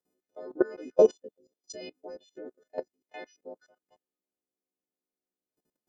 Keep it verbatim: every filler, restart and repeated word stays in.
will be hosted the same web server as the actual content.